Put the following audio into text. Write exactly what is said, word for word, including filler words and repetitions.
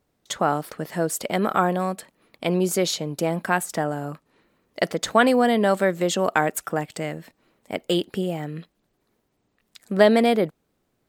twelfth with host Emma Arnold and musician Dan Costello at the twenty-one and over Visual Arts Collective at eight p.m. Limited